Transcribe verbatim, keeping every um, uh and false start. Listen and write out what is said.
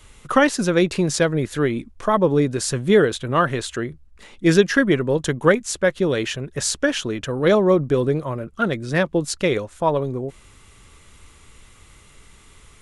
The crisis of eighteen seventy-three, probably the severest in our history, is attributable to great speculation, especially to railroad building on an unexampled scale following the war.